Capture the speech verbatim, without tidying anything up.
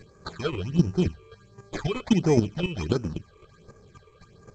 别人应对，除了铸造精美的礼